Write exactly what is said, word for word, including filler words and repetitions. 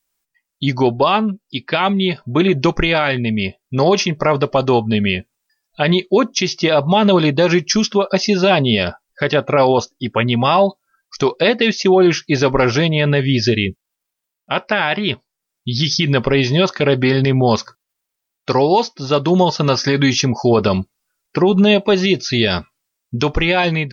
И Гобан, и камни были допреальными, но очень правдоподобными. Они отчасти обманывали даже чувство осязания, хотя Траост и понимал, что это всего лишь изображение на визоре. «Атари!» – ехидно произнес корабельный мозг. Траост задумался над следующим ходом. Трудная позиция. Допреальный